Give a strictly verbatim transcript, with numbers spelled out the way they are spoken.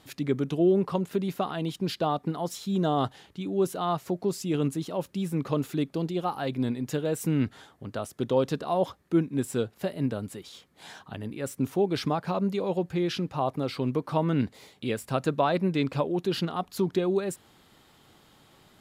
Künftige Bedrohung kommt für die Vereinigten Staaten aus China. Die U S A fokussieren sich auf diesen Konflikt und ihre eigenen Interessen. Und das bedeutet auch, Bündnisse verändern sich. Einen ersten Vorgeschmack haben die europäischen Partner schon bekommen. Erst hatte Biden den chaotischen Abzug der U S